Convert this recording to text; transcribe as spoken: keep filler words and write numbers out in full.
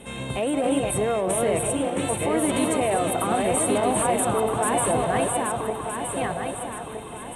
eight eight zero six for further details on the Slow High School class of nineteen.